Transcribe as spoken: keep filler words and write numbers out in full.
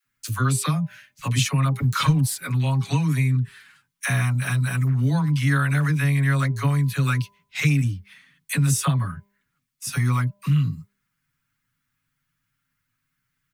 versa. They'll be showing up in coats and long clothing and, and, and warm gear and everything. And you're like going to like Haiti in the summer. So you're like, hmm.